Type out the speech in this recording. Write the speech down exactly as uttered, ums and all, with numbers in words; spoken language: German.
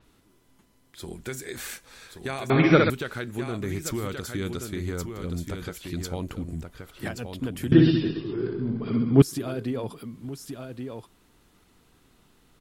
So, das, so, ja, aber wie gesagt, das wird ja kein Wundern, ja, der hier zuhört, dass wir, dass wir hier ähm, da kräftig ins Horn tun. Ja, nat- natürlich äh, muss die A R D auch, muss die A R D auch